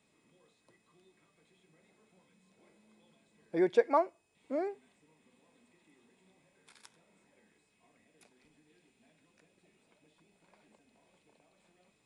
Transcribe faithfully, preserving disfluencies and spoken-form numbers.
Are you a chipmunk? Hmm?